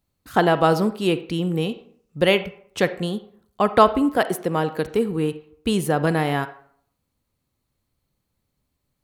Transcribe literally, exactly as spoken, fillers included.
خلابازوں کی ایک ٹیم نے بریڈ، چٹنی اور ٹاپنگ کا استعمال کرتے ہوئے پیزا بنایا۔